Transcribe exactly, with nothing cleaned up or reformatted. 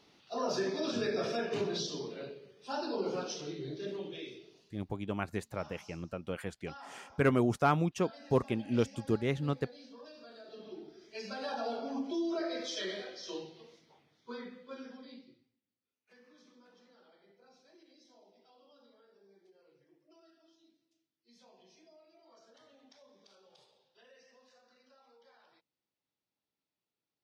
Allora, se quando si mette a fare il profesore, fate come faccio io, interrompete. Tiene un poquito más de estrategia, no tanto de gestión. Pero me gustaba mucho porque los tutoriales no te... È sbagliata la cultura che c'è sotto quelle politiche. Per questo immaginare che trasferire i soldi automaticamente determinare il sviluppo. Non è così. I soldi ci vogliono, ma se non incontrano le responsabilità locali.